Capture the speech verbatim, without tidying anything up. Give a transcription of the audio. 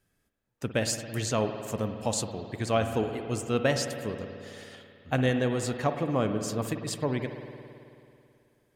the best result for them possible, because I thought it was the best for them. And then there was a couple of moments, and I think this is probably going